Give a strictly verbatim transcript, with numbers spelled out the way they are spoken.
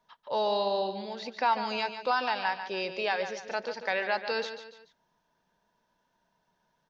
o música muy actual en la que, tía, a veces trato de sacar el rato de